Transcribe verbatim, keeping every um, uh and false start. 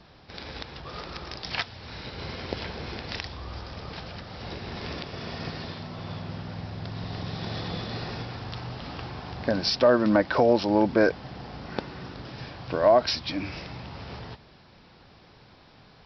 Kind of starving my coals a little bit for oxygen.